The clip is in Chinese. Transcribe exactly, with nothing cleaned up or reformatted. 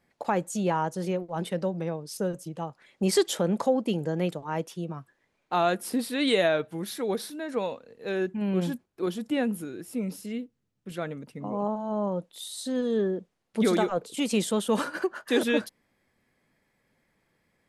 会计啊这些完全都没有涉及到。你是纯 coding 的那种 I T 吗？啊、其实也不是，我是那种呃，我是嗯，我是电子信息，不知道你们听过？哦，是不知有有道，具体说说。就是